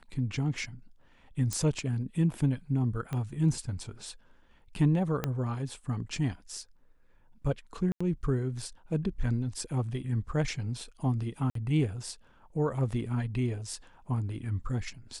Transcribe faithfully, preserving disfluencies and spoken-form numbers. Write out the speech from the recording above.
conjunction in such an infinite number of instances can never arise from chance, but clearly proves a dependence of the impressions on the ideas, or of the ideas on the impressions.